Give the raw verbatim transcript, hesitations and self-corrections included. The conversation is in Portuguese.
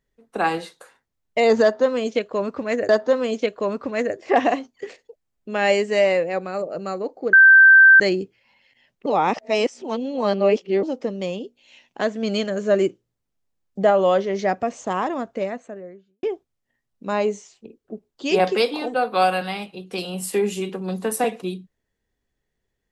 Trágico. É, exatamente, é cômico, mas exatamente, é cômico, mas é trágico. Mas é, é uma, é uma loucura daí. Placa, esse ano, um ano eu também. As meninas ali da loja já passaram até essa alergia, mas o E que é que... período agora, né? E tem surgido muito essa gripe.